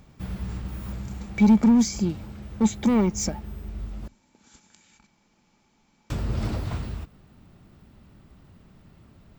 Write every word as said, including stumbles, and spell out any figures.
Перегрузи. Устроиться.